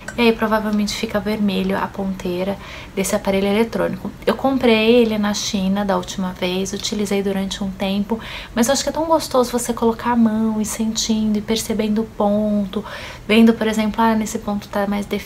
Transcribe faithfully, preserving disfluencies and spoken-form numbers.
E aí provavelmente fica vermelho a ponteira desse aparelho eletrônico. Eu comprei ele na China da última vez, utilizei durante um tempo, mas eu acho que é tão gostoso você colocar a mão e sentindo e percebendo o ponto, vendo, por exemplo, ah, nesse ponto tá mais definido,